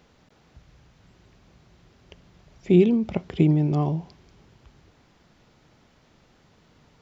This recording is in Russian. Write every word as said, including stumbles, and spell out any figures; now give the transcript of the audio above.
фильм про криминал